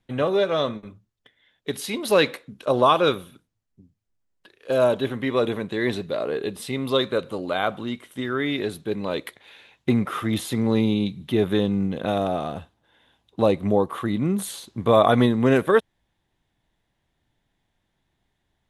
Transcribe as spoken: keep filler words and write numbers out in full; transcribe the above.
I know that um it seems like a lot of uh different people have different theories about it. It seems like that the lab leak theory has been like increasingly given uh like more credence. But I mean when it first